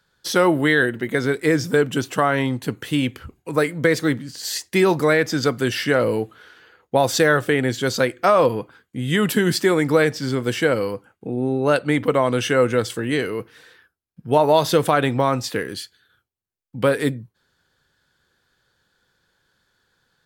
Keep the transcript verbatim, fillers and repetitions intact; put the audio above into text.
so weird because it is them just trying to peep, like basically steal glances of the show, while Seraphine is just like, oh, you two stealing glances of the show. Let me put on a show just for you, while also fighting monsters. But it